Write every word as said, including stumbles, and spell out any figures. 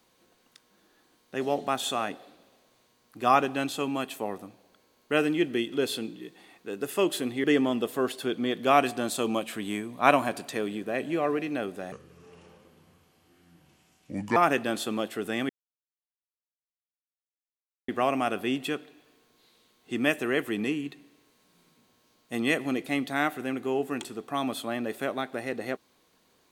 They walk by sight. God had done so much for them. Brethren, you'd be, listen, the, the folks in here be among the first to admit God has done so much for you. I don't have to tell you that. You already know that. Well, God, God had done so much for them. He brought them out of Egypt. He met their every need. And yet when it came time for them to go over into the promised land, they felt like they had to help.